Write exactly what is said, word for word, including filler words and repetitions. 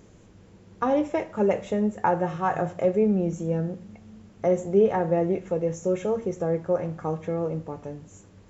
artefact collections are the heart of every museum as they are valued for their social historical and cultural importance